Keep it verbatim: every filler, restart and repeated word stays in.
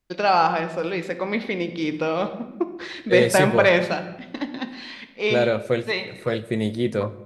Yo trabajo, eso lo hice con mi finiquito de Eh, esta sí, pues, empresa. claro, Y fue el, sí, fue el finiquito.